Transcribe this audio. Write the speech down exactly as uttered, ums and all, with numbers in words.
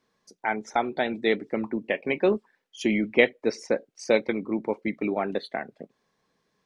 and sometimes they become too technical. So you get this certain group of people who understand things.